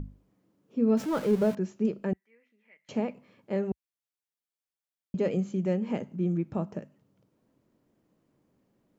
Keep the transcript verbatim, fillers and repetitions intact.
He was not able to sleep until he had checked and a major incident had been reported.